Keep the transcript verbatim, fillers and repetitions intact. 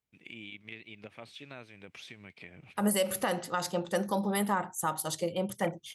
E, e ainda faço ginásio, ainda por cima, que é... Ah, mas é importante, eu acho que é importante complementar, sabes? Acho que é importante.